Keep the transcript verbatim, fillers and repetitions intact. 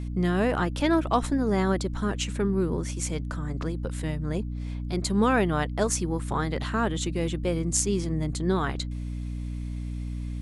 "No, I cannot often allow a departure from rules," he said kindly but firmly, "and tomorrow night Elsie will find it harder to go to bed in season than tonight."